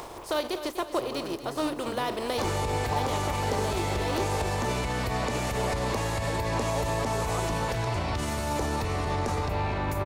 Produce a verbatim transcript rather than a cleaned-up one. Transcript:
so jecce sappo e ɗiɗi a sowi ɗum laabi nayi daña capanɗe nayi e nayi